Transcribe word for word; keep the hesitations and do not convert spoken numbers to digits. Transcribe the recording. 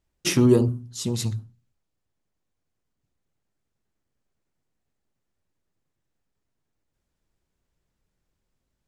球员行不行？